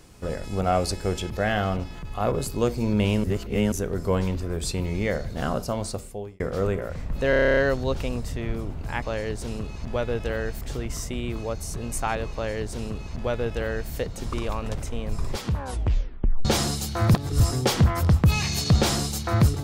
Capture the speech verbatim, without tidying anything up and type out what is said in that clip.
When I was a coach at Brown, I was looking mainly at kids that were going into their senior year. Now it's almost a full year earlier. They're looking to act players and whether they're actually see what's inside of players and whether they're fit to be on the team.